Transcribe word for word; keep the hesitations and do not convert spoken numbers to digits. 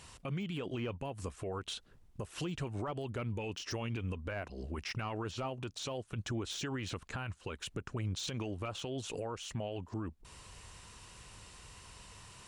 Immediately above the forts, the fleet of rebel gunboats joined in the battle, which now resolved itself into a series of conflicts between single vessels or small groups.